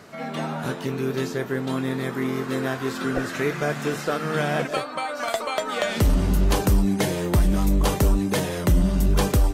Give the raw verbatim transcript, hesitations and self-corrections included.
I can do this every morning, every evening. Have you screaming straight back to sunrise.